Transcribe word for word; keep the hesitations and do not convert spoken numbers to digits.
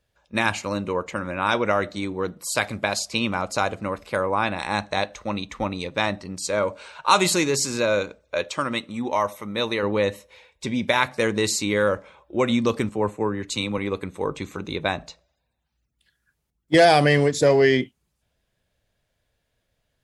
National Indoor Tournament. I would argue we're the second best team outside of North Carolina at that twenty twenty event. And so obviously this is a, a tournament you are familiar with. To be back there this year, what are you looking for for your team? What are you looking forward to for the event? Yeah, I mean, so we